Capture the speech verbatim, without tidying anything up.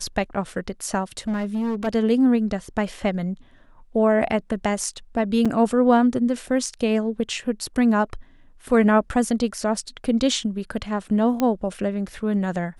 prospect offered itself to my view but a lingering death by famine, or at the best by being overwhelmed in the first gale which should spring up, for in our present exhausted condition we could have no hope of living through another.